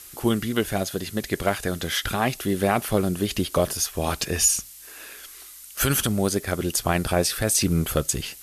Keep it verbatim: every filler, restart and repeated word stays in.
coolen Bibelvers für dich mitgebracht, der unterstreicht, wie wertvoll und wichtig Gottes Wort ist. fünfter Mose Kapitel zweiunddreißig, Vers siebenundvierzig.